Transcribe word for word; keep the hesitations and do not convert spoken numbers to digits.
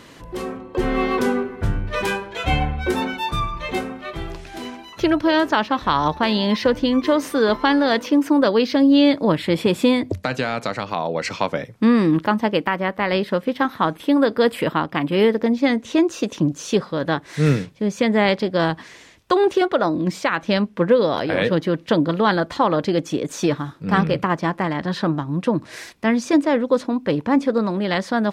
听众朋友早上好，欢迎收听周四欢乐轻松的微声音，我是谢欣。大家早上好，我是浩斐。嗯，刚才给大家带来一首非常好听的歌曲哈，感觉跟现在天气挺契合的。嗯，就现在这个冬天不冷，夏天不热，有时候就整个乱了套了这个节气哈。刚刚给大家带来的是芒种，但是现在如果从北半球的农历来算的